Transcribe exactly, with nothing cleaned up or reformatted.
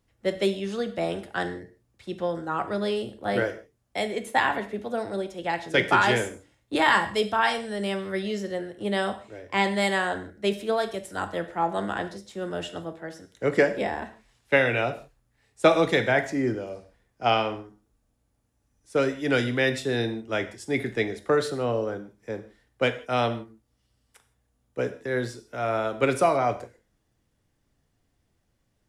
that they usually bank on people not really like, right. and it's the average. People don't really take action. It's like buy, the gym. Yeah, they buy in the name of or use it, and you know, right. and then um, they feel like it's not their problem. I'm just too emotional of a person. Okay. Yeah. Fair enough. So okay, back to you though. Um, so you know, you mentioned like the sneaker thing is personal, and and but um, but there's uh, but it's all out there.